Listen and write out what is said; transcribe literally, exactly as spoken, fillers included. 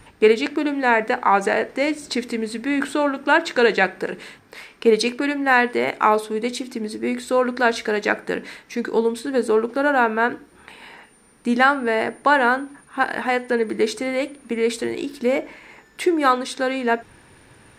Gelecek bölümlerde Azade çiftimizi büyük zorluklar çıkaracaktır. Gelecek bölümlerde Asude çiftimizi büyük zorluklar çıkaracaktır. Çünkü olumsuz ve zorluklara rağmen Dilan ve Baran hayatlarını birleştirerek birleştiren ikili tüm yanlışlarıyla